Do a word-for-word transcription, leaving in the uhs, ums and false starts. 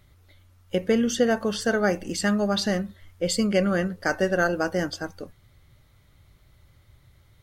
Epe luzerako zerbait izango bazen, ezin genuen katedral batean sartu.